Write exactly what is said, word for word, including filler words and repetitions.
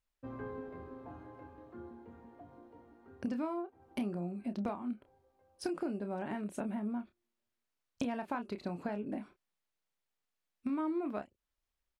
Det var en gång ett barn som kunde vara ensam hemma. I alla fall tyckte hon själv det. Mamma var